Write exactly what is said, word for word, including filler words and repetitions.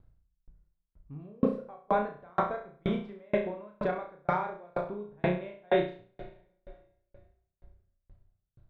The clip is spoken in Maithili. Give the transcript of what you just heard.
मूस अपन दाँतक बीच में कोनो चमकदार वस्तु धयने अछि।